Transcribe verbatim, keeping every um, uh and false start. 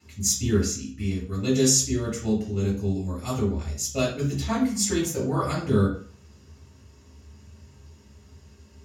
conspiracy, be it religious, spiritual, political, or otherwise. But with the time constraints that we're under,